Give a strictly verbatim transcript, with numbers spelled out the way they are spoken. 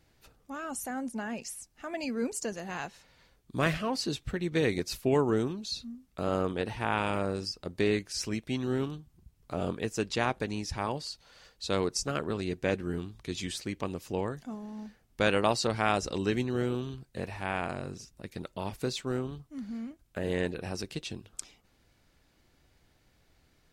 Wow, sounds nice. How many rooms does it have? My house is pretty big. It's four rooms. Mm-hmm. Um, it has a big sleeping room. Um, it's a Japanese house, so it's not really a bedroom because you sleep on the floor. Oh. But it also has a living room. It has like an office room, mm-hmm. and it has a kitchen.